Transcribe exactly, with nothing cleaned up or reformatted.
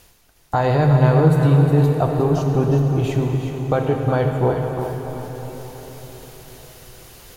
I have never seen this approach to this issue, but it might work.